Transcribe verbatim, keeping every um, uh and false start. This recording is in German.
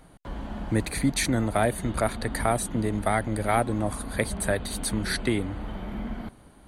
Mit quietschenden Reifen brachte Karsten den Wagen gerade noch rechtzeitig zum Stehen.